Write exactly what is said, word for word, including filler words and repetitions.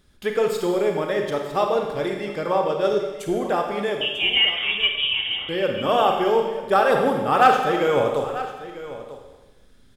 Electrical સ્ટોરે મને જથ્થાબંધ ખરીદી કરવા બદલ છૂટ આપીને તે ન આપ્યો ત્યારે હું નારાજ થઈ ગયો હતો.